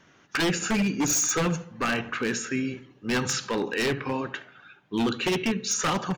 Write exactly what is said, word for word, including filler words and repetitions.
Tracy is served by Tracy Municipal Airport, located south of